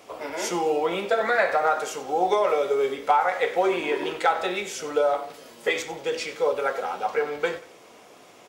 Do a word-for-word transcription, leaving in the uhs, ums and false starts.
mm-hmm. su internet, andate su Google, dove vi pare, e poi linkateli sul Facebook del Circolo della Grada. Apriamo un bel